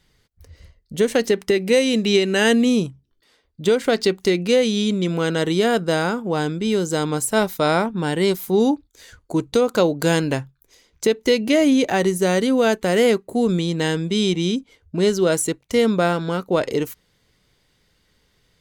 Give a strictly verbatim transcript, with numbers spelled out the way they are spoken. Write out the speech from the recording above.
Joshua Cheptegei ndiye nani? Joshua Cheptegei ni mwanariadha wa mbio za masafa marefu kutoka Uganda. Cheptegei alizaliwa tarehe kumi na mbili mwezi wa Septemba mwaka wa elfu